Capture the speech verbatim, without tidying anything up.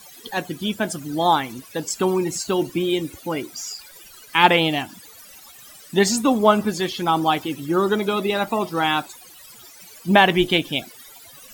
at the defensive line that's going to still be in place at A and M. This is the one position I'm like, if you're going to go to the N F L draft, Madubuike can't.